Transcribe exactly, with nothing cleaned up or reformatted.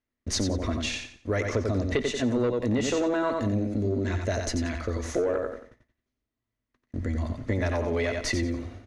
some more punch. Right-click on the pitch envelope initial amount, and we'll map that to macro four. And bring, all, bring that all the way up to